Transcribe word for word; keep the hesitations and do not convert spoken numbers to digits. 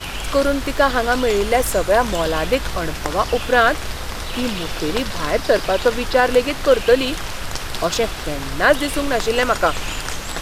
करून तिका हांगा मेळिल्ल्या सगळ्या मोलादीक अणभवा उपरांत ती मुखेली भायर सरपाचो विचार लेगीत करतली अशें केन्नाच दिसूंक नाशिल्लें म्हाका.